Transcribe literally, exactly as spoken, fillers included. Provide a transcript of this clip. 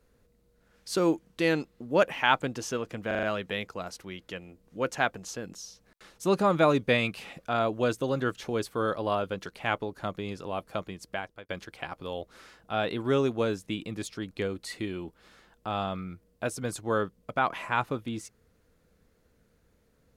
So, Dan, what happened to Silicon Valley Bank last week, and what's happened since? Silicon Valley Bank uh, was the lender of choice for a lot of venture capital companies, a lot of companies backed by venture capital. Uh, it really was the industry go-to. Um, estimates were about half of V C